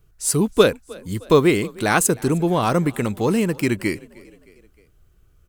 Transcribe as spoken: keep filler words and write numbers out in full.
Super! இப்பவே கிளாஸ திரும்பவும் ஆரம்பிக்கணும் போல எனக்கு இருக்கு.